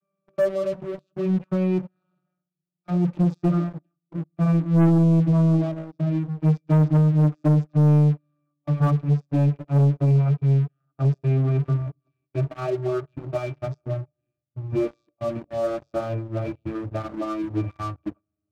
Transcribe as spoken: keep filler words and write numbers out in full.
This on the R S I right here, that line would have to